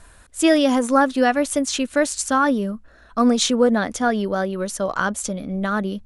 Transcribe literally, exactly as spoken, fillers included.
Celia has loved you ever since she first saw you, only she would not tell you while you were so obstinate and naughty.